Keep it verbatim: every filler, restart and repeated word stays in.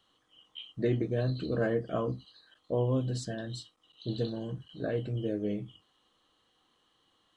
They began to ride out over the sands, with the moon lighting their way.